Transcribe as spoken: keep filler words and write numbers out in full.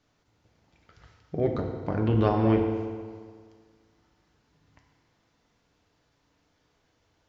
okko пойду домой